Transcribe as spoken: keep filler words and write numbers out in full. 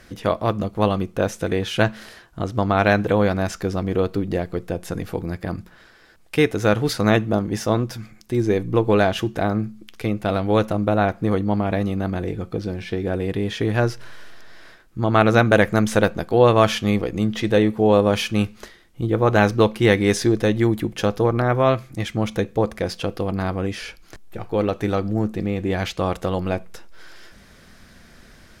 így ha adnak valamit tesztelésre, az ma már rendre olyan eszköz, amiről tudják, hogy tetszeni fog nekem. kétezer-huszonegyben viszont tíz év blogolás után kénytelen voltam belátni, hogy ma már ennyi nem elég a közönség eléréséhez. Ma már az emberek nem szeretnek olvasni, vagy nincs idejük olvasni, így a vadászblog kiegészült egy YouTube csatornával, és most egy podcast csatornával is. Gyakorlatilag multimédiás tartalom lett.